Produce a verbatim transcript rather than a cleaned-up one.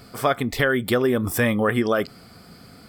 fucking Terry Gilliam thing where he like